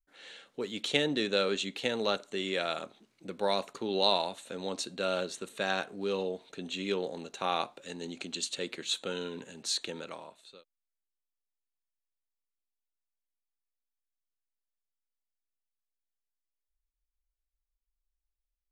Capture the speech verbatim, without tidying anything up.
What you can do though is you can let the uh, the broth cool off, and once it does, the fat will congeal on the top, and then you can just take your spoon and skim it off. So.